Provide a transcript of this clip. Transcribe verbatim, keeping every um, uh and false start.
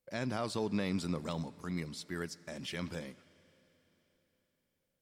and household names in the realm of premium spirits and champagne.